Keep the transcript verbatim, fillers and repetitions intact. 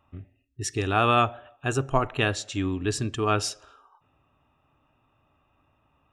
इसके अलावा as a podcast you listen to us